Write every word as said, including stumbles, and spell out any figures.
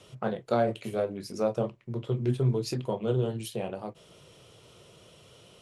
Hani gayet güzel bir dizi. Zaten bütün bütün bu sitcomların öncüsü yani.